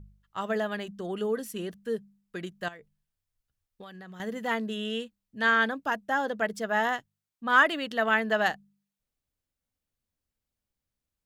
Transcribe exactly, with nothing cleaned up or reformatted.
அவள் அவனை தோளோடு சேர்த்து பிடித்தாள். உன்ன மாதிரி தாண்டி, நானும் பத்தாவது படிச்சவ, மாடி வீட்ல வாழ்ந்தவ.